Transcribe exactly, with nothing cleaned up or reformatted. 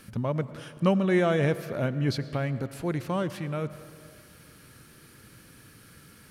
At the moment, normally I have uh, music playing, but forty-five, you know,